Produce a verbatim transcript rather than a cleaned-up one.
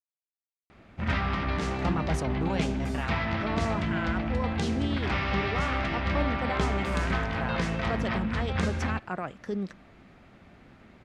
เข้ามาผสมด้วยนะครับก็หาพวกกีวีหรือว่าแอปเปิ้ลก็ได้นะคะก็จะทำให้รสชาติอร่อยขึ้น